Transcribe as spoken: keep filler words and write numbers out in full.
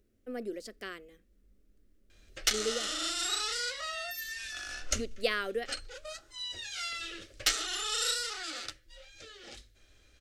มาอยู่ราชการนะรู้หรือยังหยุดยาวด้วย